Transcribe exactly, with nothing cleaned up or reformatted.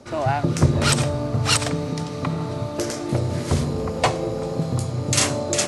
So ang